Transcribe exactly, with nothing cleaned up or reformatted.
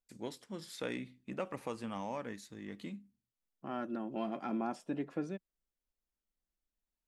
Gostoso isso aí. E dá pra fazer na hora isso aí aqui? Ah, não, a, a massa teria que fazer.